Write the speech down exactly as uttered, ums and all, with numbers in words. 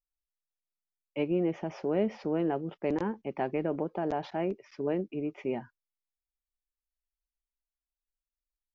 Egin ezazue zuen laburpena eta gero bota lasai zuen iritzia.